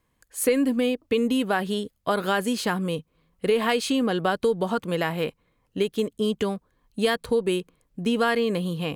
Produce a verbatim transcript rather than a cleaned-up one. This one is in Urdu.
سندھ میں پنڈی واہی اور غازی شاہ میں رہائشی ملبہ تو بہت ملا ہے لیکن اینٹوں یا تھوبے دیواریں نہیں ہیں۔